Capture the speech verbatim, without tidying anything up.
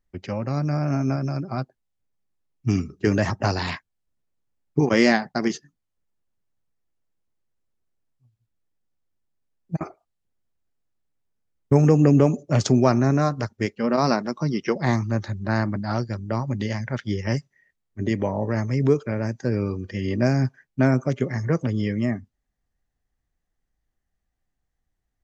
chỗ đó nó nó nó ở ừ, trường Đại học Đà Lạt. Thú vị à, tại vì nó, đúng đúng đúng đúng ở xung quanh nó nó đặc biệt chỗ đó là nó có nhiều chỗ ăn nên thành ra mình ở gần đó mình đi ăn rất dễ. Mình đi bộ ra mấy bước ra ra tới đường thì nó nó có chỗ ăn rất là nhiều nha.